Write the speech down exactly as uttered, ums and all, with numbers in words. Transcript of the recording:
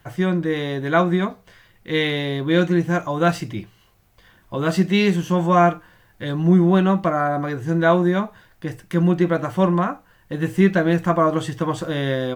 de, del audio, eh, voy a utilizar Audacity. Audacity es un software eh, muy bueno para la maquetación de audio, que es, que es multiplataforma, es decir, también está para otros sistemas eh,